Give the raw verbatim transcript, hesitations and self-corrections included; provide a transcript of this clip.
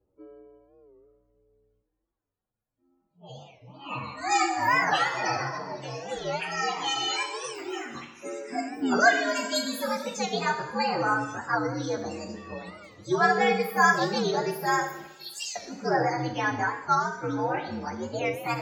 Check it out to play along for Hallelujah by Ninja Boy. If you want to learn this song and many other songs, visit google eleven down dot com for more and while you're there,